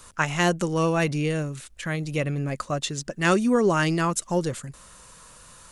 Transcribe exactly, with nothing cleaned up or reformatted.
I had the low idea of trying to get him in my clutches, but now you are lying. Now it's all different.